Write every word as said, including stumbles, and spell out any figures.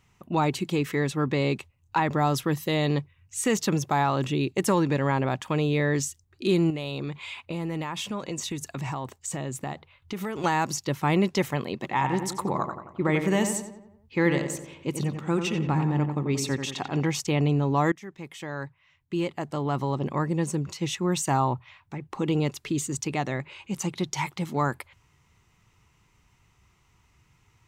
Y two K fears were big, eyebrows were thin, systems biology, it's only been around about twenty years in name. And the National Institutes of Health says that different labs define it differently, but at its core, you ready for this? Here it is. It's an approach in biomedical research to understanding the larger picture, be it at the level of an organism, tissue, or cell, by putting its pieces together. It's like detective work.